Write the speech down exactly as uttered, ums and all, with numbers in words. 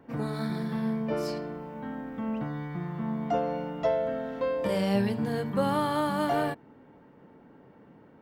Once, there in the bar.